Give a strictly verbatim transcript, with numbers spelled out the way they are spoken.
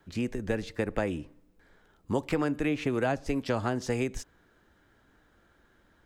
जीत दर्ज कर पाई। मुख्यमंत्री शिवराज सिंह चौहान सहित